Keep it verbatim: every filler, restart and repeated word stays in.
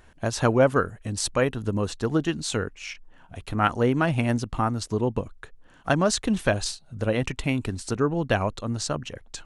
As, however, in spite of the most diligent search, I cannot lay my hands upon this little book, I must confess that I entertain considerable doubt on the subject.